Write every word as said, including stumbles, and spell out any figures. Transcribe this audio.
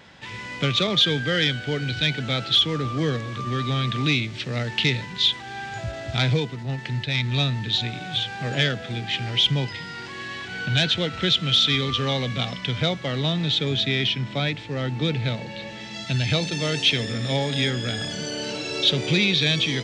But it's also very important to think about the sort of world that we're going to leave for our kids. I hope it won't contain lung disease or air pollution or smoking. And that's what Christmas seals are all about, to help our Lung Association fight for our good health and the health of our children all year round. So please answer your